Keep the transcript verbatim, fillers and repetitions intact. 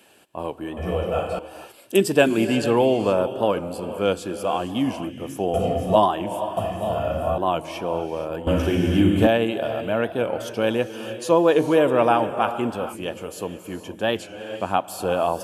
I hope you enjoyed that. Incidentally, these are all the poems and verses that I usually perform live. Uh, a live show, uh, usually in the U K, uh, America, Australia. So if we're ever allowed back into a theatre at some future date, perhaps uh, I'll